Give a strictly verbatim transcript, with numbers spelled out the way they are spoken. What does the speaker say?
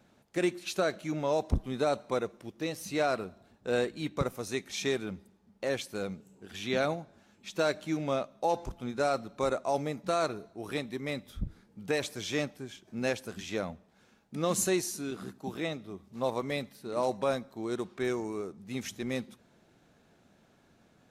Creio que está aqui uma oportunidade para potenciar uh, e para fazer crescer esta região. Está aqui uma oportunidade para aumentar o rendimento destas gentes nesta região. Não sei se, recorrendo novamente ao Banco Europeu de Investimento,